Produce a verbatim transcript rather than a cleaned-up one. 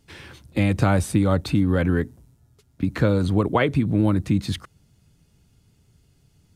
anti-C R T rhetoric, because what white people want to teach is